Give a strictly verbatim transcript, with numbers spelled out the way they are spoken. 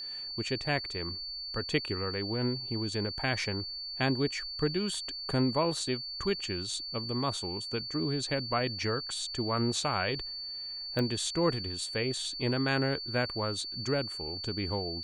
which attacked him, particularly when he was in a passion, and which produced convulsive twitches of the muscles that drew his head by jerks to one side, and distorted his face in a manner that was dreadful to behold.